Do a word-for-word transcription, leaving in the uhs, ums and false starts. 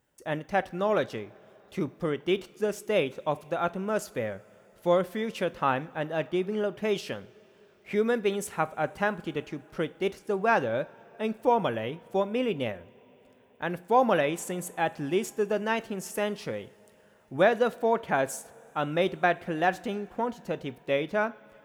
and technology to predict the state of the atmosphere for future time and a given location. Human beings have attempted to predict the weather informally for millennia, and formally since at least the nineteenth century. Weather forecasts are made by collecting quantitative data